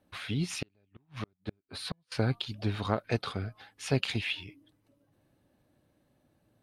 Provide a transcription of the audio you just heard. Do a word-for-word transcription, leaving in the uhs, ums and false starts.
fils est la louve de Sansa qui devra être sacrifiée.